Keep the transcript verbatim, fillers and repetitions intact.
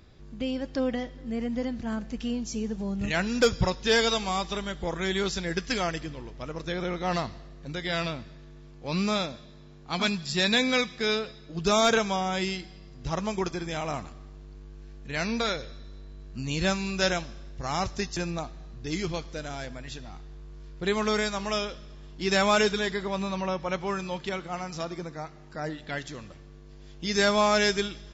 ദൈവത്തോട് നിരന്തരം പ്രാർത്ഥിക്കുകയും ചെയ്തു പോകുന്നു. രണ്ട് പ്രത്യേകത മാത്രമേ കൊർന്നേലിയോസിന് എടുത്തു കാണിക്കുന്നുള്ളൂ. പല പ്രത്യേകതകൾ കാണാം. എന്തൊക്കെയാണ്? ഒന്ന്, അവൻ ജനങ്ങൾക്ക് ഉദാരമായി ധർമ്മം കൊടുത്തിരുന്ന ആളാണ്. രണ്ട്, നിരന്തരം പ്രാർത്ഥിച്ചെന്ന ദൈവഭക്തനായ മനുഷ്യനാണ്. പ്രിയമുള്ളവരെ, നമ്മൾ ഈ ദേവാലയത്തിലേക്കൊക്കെ വന്ന് നമ്മൾ പലപ്പോഴും നോക്കിയാൽ കാണാൻ സാധിക്കുന്ന കാഴ്ചയുണ്ട്. ഈ ദേവാലയത്തിൽ